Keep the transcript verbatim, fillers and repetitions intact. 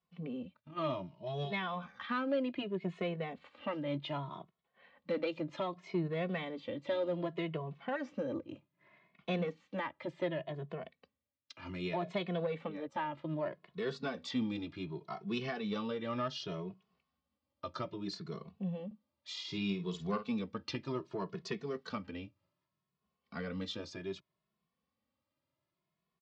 me. Oh, oh. Now, how many people can say that from their job? That they can talk to their manager, tell them what they're doing personally, and it's not considered as a threat. I mean, yeah. Or taken away from yeah. the time from work. There's not too many people. We had a young lady on our show a couple of weeks ago. Mm-hmm. She was working a particular for a particular company. I got to make sure I say this.